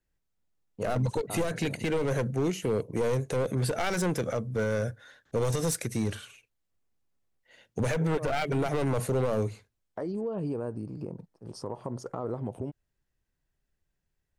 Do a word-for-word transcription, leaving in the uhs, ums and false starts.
يعني بكو- في اكل اه كتير ما بحبوش و... يعني انت مسقعه لازم تبقى ب... ببطاطس كتير. وبحب ايوه المسقعه هي باللحمه المفرومه قوي. ايوه هي بقى دي الجامد الصراحه، مسقعه باللحمه مفرومه.